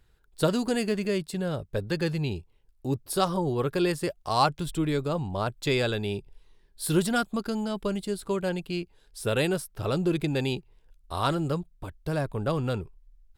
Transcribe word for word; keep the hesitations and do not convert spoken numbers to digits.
చదువుకునే గదిగా ఇచ్చిన పెద్ద గదిని ఉత్సాహం ఉరకలేసే ఆర్ట్ స్టూడియోగా మార్చేయాలని, సృజనాత్మకంగా పని చేసుకోవడానికి సరైన స్థలం దొరికిందని ఆనందం పట్టలేకుండా ఉన్నాను.